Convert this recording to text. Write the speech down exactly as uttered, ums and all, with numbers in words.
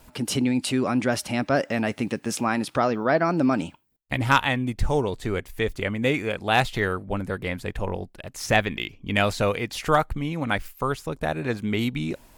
continuing to undress Tampa, and I think that this line is probably right on the money. And how and the total too at fifty. I mean, they last year one of their games they totaled at seventy. You know, so it struck me when I first looked at it as maybe